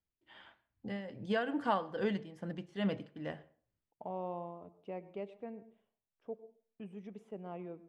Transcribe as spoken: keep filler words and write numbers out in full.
Eee, yarım kaldı, öyle diyeyim sana, bitiremedik bile. Aa, ya gerçekten çok üzücü bir senaryo.